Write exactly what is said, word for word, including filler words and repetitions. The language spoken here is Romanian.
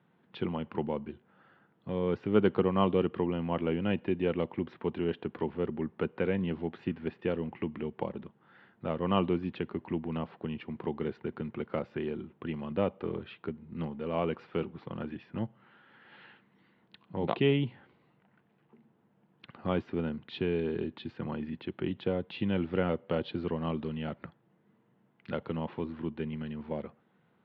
cel mai probabil. Se vede că Ronaldo are probleme mari la United, iar la club se potrivește proverbul pe teren e vopsit vestiarul în club Leopardo. Da, Ronaldo zice că clubul n-a făcut niciun progres de când plecase el prima dată și că nu, de la Alex Ferguson a zis, nu? Ok. Da. Hai să vedem ce, ce se mai zice pe aici. Cine îl vrea pe acest Ronaldo în iarnă? Dacă nu a fost vrut de nimeni în vară.